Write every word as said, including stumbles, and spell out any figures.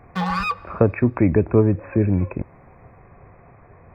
хочу приготовить сырники